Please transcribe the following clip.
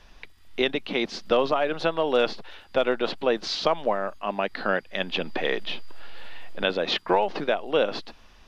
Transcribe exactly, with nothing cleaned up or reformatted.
indicates those items in the list that are displayed somewhere on my current engine page. And as I scroll through that list,